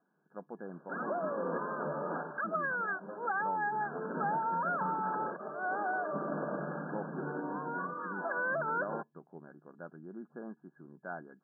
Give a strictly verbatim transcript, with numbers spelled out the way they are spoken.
Troppo tempo. Come ha ricordato ieri il Censis, Unitalia